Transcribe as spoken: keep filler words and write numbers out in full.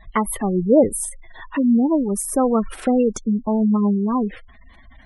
As for this, I never was so afraid in all my life.